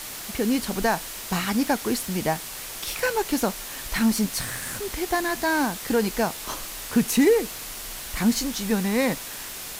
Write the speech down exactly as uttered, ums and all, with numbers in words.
변이 저보다 많이 갖고 있습니다. 기가 막혀서 당신 참 대단하다. 그러니까 그치? 당신 주변에